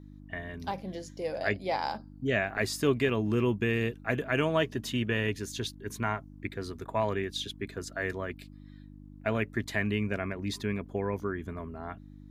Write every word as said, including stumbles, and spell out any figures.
and I can just do it. I, yeah. Yeah, I still get a little bit. I, I don't like the tea bags. It's just it's not because of the quality. It's just because I like I like pretending that I'm at least doing a pour over, even though I'm not.